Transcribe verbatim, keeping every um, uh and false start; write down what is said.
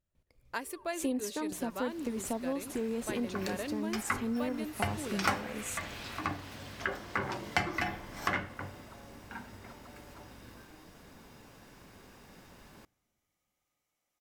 Sandstrom suffered through several serious injuries during his tenure with Boston Boys.